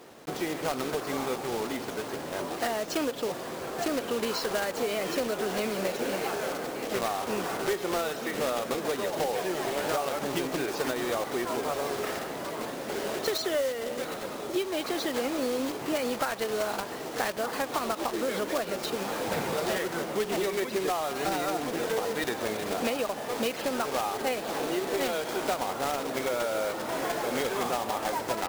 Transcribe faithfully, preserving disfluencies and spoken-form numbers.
这一票能够经得住历史的检验吗？呃，经得住，经得住历史的检验，经得住人民的检验，是吧？嗯。为什么这个文革以后到了重新制，现在又要恢复呢？这是因为这是人民愿意把这个改革开放的好日子过下去嘛。你有没有听到人民反对的声音呢？没有，没听到。是吧？对。您这个是在网上那个没有听到吗？还是在哪？